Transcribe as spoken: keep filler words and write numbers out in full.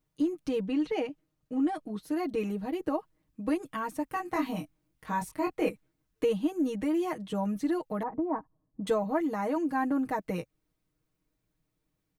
ᱤᱧ ᱴᱮᱵᱤᱞ ᱨᱮ ᱩᱱᱟᱹᱜ ᱩᱥᱟᱹᱨᱟ ᱰᱮᱞᱤᱵᱷᱟᱨᱤ ᱫᱚ ᱵᱟᱹᱧ ᱟᱸᱥ ᱟᱠᱟᱱ ᱛᱟᱦᱮᱸ, ᱠᱷᱟᱥ ᱠᱟᱨᱛᱮ ᱛᱮᱦᱮᱧ ᱧᱤᱫᱟᱹ ᱨᱮᱭᱟᱜ ᱡᱚᱢᱡᱤᱨᱟᱹᱣ ᱚᱲᱟᱜ ᱨᱮᱭᱟᱜ ᱡᱚᱦᱚᱲ ᱞᱟᱭᱚᱝ ᱜᱟᱱᱚᱱ ᱠᱟᱛᱮ ᱾